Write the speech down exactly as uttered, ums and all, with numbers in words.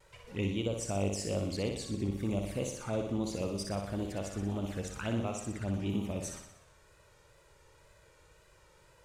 äh, jederzeit ähm, selbst mit dem Finger festhalten muss. Also es gab keine Taste, wo man fest einrasten kann, jedenfalls